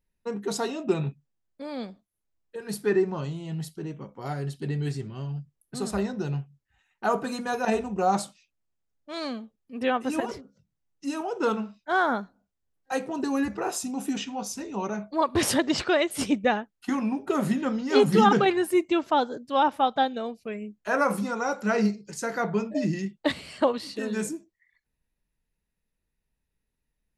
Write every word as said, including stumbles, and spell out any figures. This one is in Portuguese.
lembro que eu saí andando. Hum. Eu não esperei mãe, não esperei papai, não esperei meus irmãos. Eu só hum. saí andando. Aí eu peguei e me agarrei no braço. Hum. De uma pessoa. E eu andando. Ah. Aí quando eu olhei pra cima, eu fui uma senhora. Uma pessoa desconhecida. Que eu nunca vi na minha e vida. E tua mãe não sentiu falta, tua falta não, foi? Ela vinha lá atrás, se acabando de rir. Entendeu?